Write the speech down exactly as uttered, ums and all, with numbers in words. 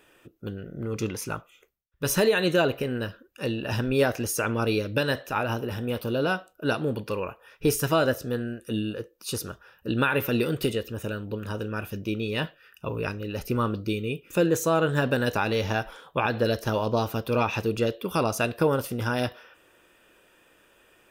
من وجود الإسلام. بس هل يعني ذلك أن الأهميات الاستعمارية بنت على هذه الأهميات ولا لا؟ لا، مو بالضرورة. هي استفادت من شو اسمه المعرفة اللي أنتجت مثلا ضمن هذه المعرفة الدينية أو يعني الاهتمام الديني، فاللي صار أنها بنت عليها وعدلتها وأضافت وراحت وجت وخلاص، يعني كونت في النهاية